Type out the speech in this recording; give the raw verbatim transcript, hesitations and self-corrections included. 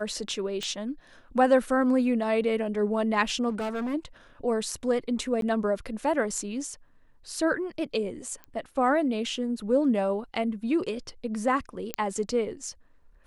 situation, whether firmly united under one national government or split into a number of confederacies, certain it is that foreign nations will know and view it exactly as it is.